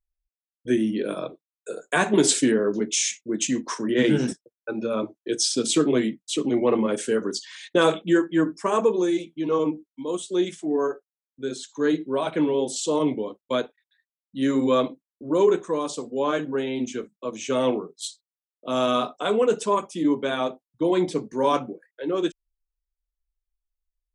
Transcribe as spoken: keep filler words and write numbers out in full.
the uh, atmosphere which which you create, mm-hmm. and uh, it's uh, certainly certainly one of my favorites. Now, you're you're probably you know mostly for this great rock and roll songbook, but you um, wrote across a wide range of of genres. Uh, I want to talk to you about going to Broadway. I know that